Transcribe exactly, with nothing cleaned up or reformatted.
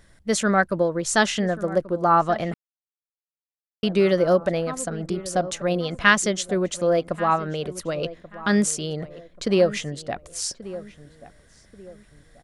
This remarkable recession this of the liquid lava in due to the opening of some deep subterranean passage through which the lake of lava made its way, unseen, to the ocean's depths.